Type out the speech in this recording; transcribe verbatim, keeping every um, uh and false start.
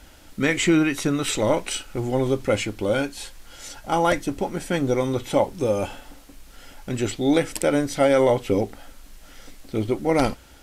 Make sure that it's in the slot of one of the pressure plates. I like to put my finger on the top there and just lift that entire lot up so that what I